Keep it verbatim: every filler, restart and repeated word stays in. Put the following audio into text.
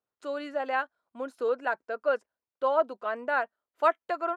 चोरी जाल्या म्हूण सोद लागतकच तो दुकानदार फट्ट करून